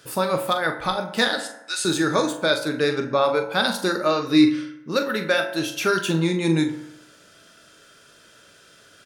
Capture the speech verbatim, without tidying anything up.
Flame of Fire podcast. This is your host, Pastor David Bobbitt, pastor of the Liberty Baptist Church in Union, New